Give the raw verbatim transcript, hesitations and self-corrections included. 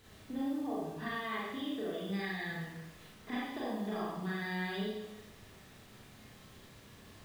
นุ่งห่มผ้าที่สวยงามทัดทรงดอกไม้